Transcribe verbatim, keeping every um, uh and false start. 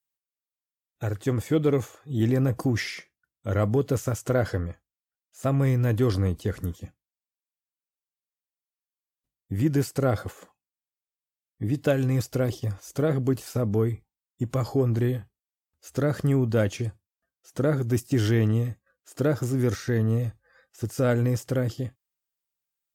Артем Федоров, Елена Кущ. Работа со страхами. Самые надежные техники. Виды страхов. Витальные страхи, страх быть собой, ипохондрия, страх неудачи, страх достижения, страх завершения, социальные страхи.